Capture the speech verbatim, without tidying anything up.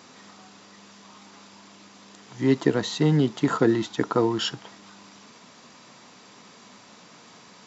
ветер осенний тихо листья колышет.